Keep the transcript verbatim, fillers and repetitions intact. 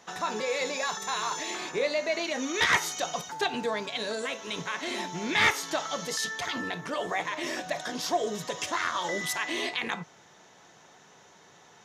Master of thundering and lightning, master of the Shekinah glory that controls the clouds and